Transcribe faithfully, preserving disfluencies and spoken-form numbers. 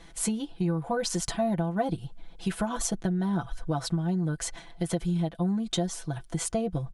See, your horse is tired already. He froths at the mouth, whilst mine looks as if he had only just left the stable.